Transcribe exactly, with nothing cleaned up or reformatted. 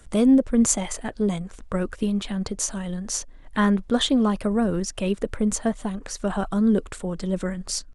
Then the princess at length broke the enchanted silence, and, blushing like a rose, gave the prince her thanks for her unlooked-for deliverance.